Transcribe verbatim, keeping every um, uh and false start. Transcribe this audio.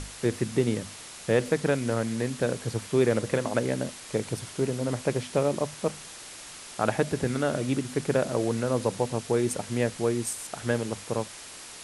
في, في الدنيا. فهي الفكره انه ان انت كسوفت وير، انا بتكلم عليا انا كسوفت وير، ان انا محتاج اشتغل اكتر على حته ان انا اجيب الفكره او ان انا اظبطها كويس، احميها كويس، احميها من الاختراق.